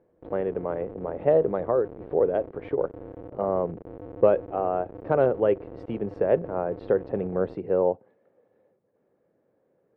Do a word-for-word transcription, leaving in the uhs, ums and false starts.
planted in my in my head, in my heart before that, for sure. Um, but uh, kind of like Stephen said, uh, I started attending Mercy Hill